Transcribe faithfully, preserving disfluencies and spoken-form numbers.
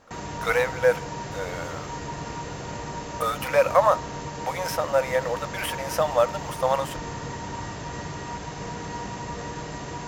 görevliler e, öldüler ama bu insanlar, yani orada bir sürü insan vardı. Mustafa'nın